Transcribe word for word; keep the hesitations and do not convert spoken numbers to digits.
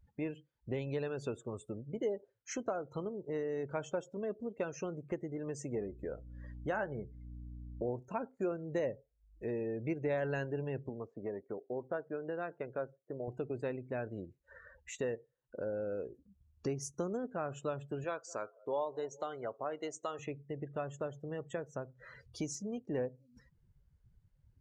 bir dengeleme söz konusu. Bir de şu tanım e, karşılaştırma yapılırken şuna dikkat edilmesi gerekiyor. Yani ortak yönde e, bir değerlendirme yapılması gerekiyor. Ortak yönde derken kastettiğim ortak özellikler değil. İşte e, destanı karşılaştıracaksak, doğal destan, yapay destan şeklinde bir karşılaştırma yapacaksak kesinlikle